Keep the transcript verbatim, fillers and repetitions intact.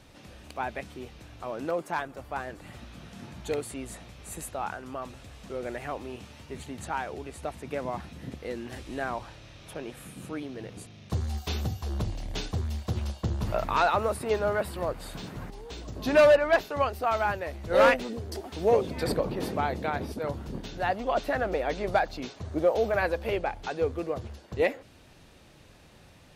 by Becky. I got no time to find Josie's sister and mum who are going to help me literally tie all this stuff together in now twenty-three minutes. Uh, I, I'm not seeing no restaurants. Do you know where the restaurants are around there? Right? Whoa, just got kissed by a guy still. Like, if you got a tenner, mate, I'll give it back to you. We're going to organise a payback. I'll do a good one. Yeah?